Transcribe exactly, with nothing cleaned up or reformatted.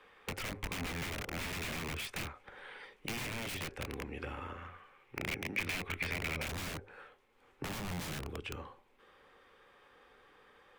트럼프가 만약에 원하는 것이다. 이게 현실이었다는 겁니다. 근데 민주당은 그렇게 생각하면 너무 너무하는 거죠.